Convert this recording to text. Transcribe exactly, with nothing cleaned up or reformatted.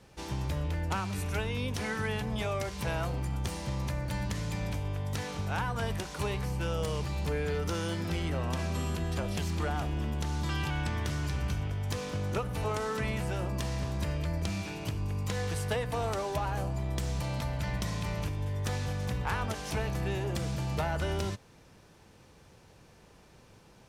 I'm a stranger in your town. I like a quick stop where the neon touches ground. Look for a reason to stay for a while. I'm attracted by the